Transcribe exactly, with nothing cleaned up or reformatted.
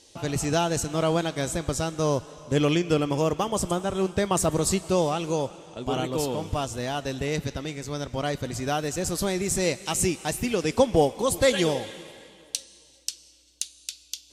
Felicidades, enhorabuena que estén pasando de lo lindo, de lo mejor. Vamos a mandarle un tema sabrosito, algo, algo para rico. Los compas de A del D F también que suenan por ahí. Felicidades, eso suena y dice así, a estilo de combo costeño.